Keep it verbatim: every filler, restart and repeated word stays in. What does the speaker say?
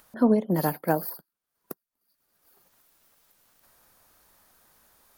anghywir yn yr arbrawf.